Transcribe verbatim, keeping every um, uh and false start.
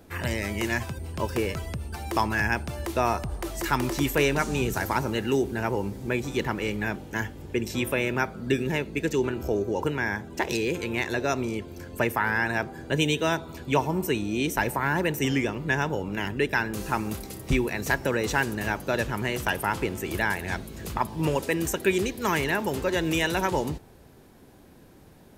อะไรอย่างนี้นะโอเคต่อมาครับก็ทำคีย์เฟรมครับนี่สายฟ้าสำเร็จรูปนะครับผมไม่ขี้เกียจทำเองนะครับนะเป็นคีย์เฟรมครับดึงให้ปิกาจูมันโผล่หัวขึ้นมาจ้าเอ๋อย่างเงี้ยแล้วก็มีไฟฟ้านะครับแล้วทีนี้ก็ย้อมสีสายฟ้าให้เป็นสีเหลืองนะครับผมนะด้วยการทำ hue and saturation นะครับก็จะทำให้สายฟ้าเปลี่ยนสีได้นะครับปรับโหมดเป็นสกรีนนิดหน่อยนะผมก็จะเนียนแล้วครับผม